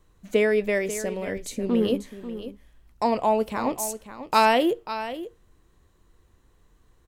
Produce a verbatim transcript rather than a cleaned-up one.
very, very, very similar very to, similar me, to me on all accounts. On all accounts. I, I